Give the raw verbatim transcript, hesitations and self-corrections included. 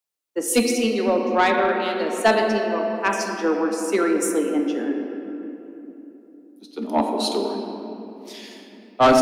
The sixteen-year-old driver and a seventeen-year-old passenger were seriously injured. Just an awful story. Uh,